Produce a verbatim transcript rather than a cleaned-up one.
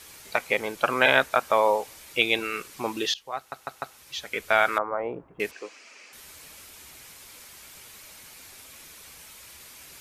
tagihan internet atau ingin membeli sesuatu, bisa kita namai di situ.